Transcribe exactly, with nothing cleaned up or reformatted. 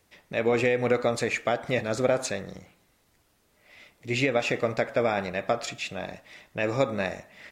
Nebo že je mu dokonce špatně na zvracení. Když je vaše kontaktování nepatřičné, nevhodné,